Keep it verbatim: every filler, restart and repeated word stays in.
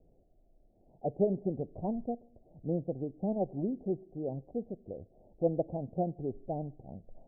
Attention to context means that we cannot read history implicitly from the contemporary standpoint,